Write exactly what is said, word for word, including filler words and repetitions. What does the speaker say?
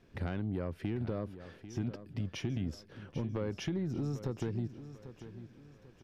keinem Jahr fehlen darf, sind die Chilis. Und bei Chilis ist es tatsächlich